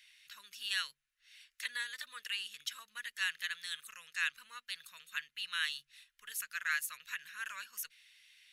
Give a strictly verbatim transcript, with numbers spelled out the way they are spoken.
ท่องเที่ยวคณะรัฐมนตรีเห็นชอบมาตรการการดำเนินโครงการเพื่อมอบเป็นของขวัญปีใหม่พุทธศักราชสองพันห้าร้อยหกสิบ